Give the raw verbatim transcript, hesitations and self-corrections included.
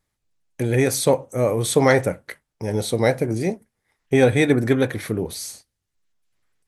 اللي هي السو... آه، سمعتك، يعني سمعتك دي هي هي اللي بتجيب لك الفلوس.